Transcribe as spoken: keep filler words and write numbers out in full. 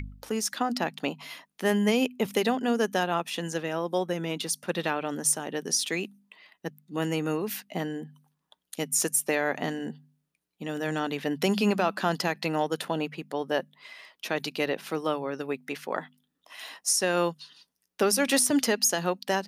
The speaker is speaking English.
please contact me. Then they, if they don't know that that option's available, they may just put it out on the side of the street at, when they move, and it sits there, and you know they're not even thinking about contacting all the twenty people that tried to get it for lower the week before. So those are just some tips. I hope that